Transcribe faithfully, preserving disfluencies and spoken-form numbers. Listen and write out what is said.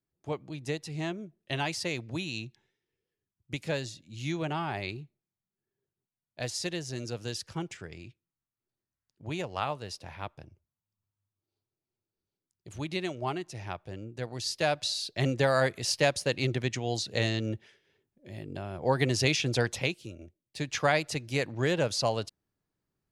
what we did to him? And I say we because you and I, as citizens of this country, we allow this to happen. If we didn't want it to happen, there were steps, and there are steps that individuals and, and uh, organizations are taking to try to get rid of solitary.